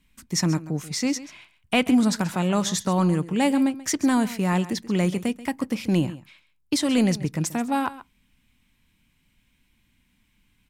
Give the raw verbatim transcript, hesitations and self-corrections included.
της ανακούφισης, έτοιμος να σκαρφαλώσει το όνειρο που λέγαμε, ξυπνά ο εφιάλτης που λέγεται κακοτεχνία. Οι σωλήνες μπήκαν στραβά.